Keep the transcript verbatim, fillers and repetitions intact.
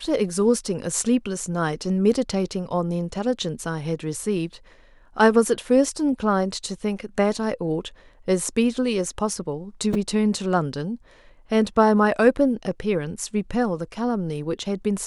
After exhausting a sleepless night and meditating on the intelligence I had received, I was at first inclined to think that I ought, as speedily as possible, to return to London, and by my open appearance repel the calumny which had been